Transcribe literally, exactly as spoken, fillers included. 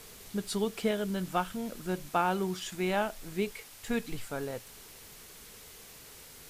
Mit zurückkehrenden Wachen wird Barlow schwer, Vic tödlich verletzt.